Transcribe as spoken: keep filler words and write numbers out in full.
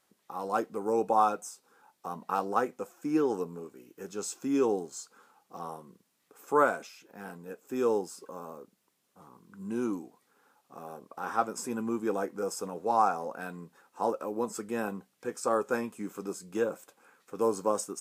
I like the robots. Um, I like the feel of the movie. It just feels um, fresh, and it feels uh, um, new. Uh, I haven't seen a movie like this in a while, and once again, Pixar, thank you for this gift. For those of us that